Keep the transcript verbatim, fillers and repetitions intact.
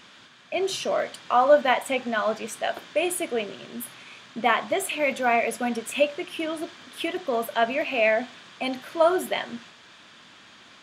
In short, all of that technology stuff basically means that this hairdryer is going to take the cuticles of your hair and close them.